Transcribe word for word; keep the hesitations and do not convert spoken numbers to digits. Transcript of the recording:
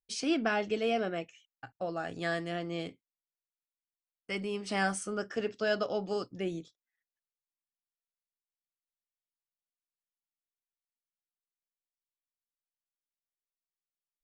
şeyi belgeleyememek olan, yani hani dediğim şey aslında kripto ya da o bu değil.